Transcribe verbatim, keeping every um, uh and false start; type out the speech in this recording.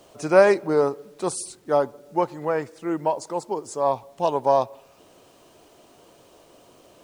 Today we're just uh, working way through Mark's Gospel. It's uh, part of our